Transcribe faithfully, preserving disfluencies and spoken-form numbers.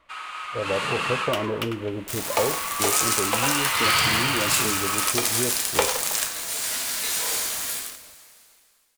Er war Professor an der Universität Augsburg und der Julius Maximilians Universität Würzburg.